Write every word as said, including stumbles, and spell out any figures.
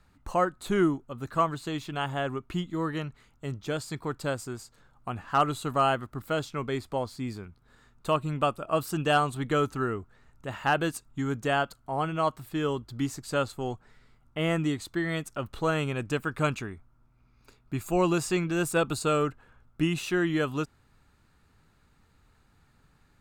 part two of the conversation I had with Pete Yorgan and Justin Cortese on how to survive a professional baseball season, talking about the ups and downs we go through, the habits you adapt on and off the field to be successful, and the experience of playing in a different country. Before listening to this episode, be sure you have listened.